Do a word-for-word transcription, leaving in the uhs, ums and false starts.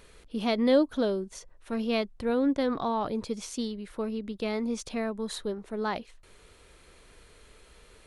He had no clothes, for he had thrown them all into the sea before he began his terrible swim for life.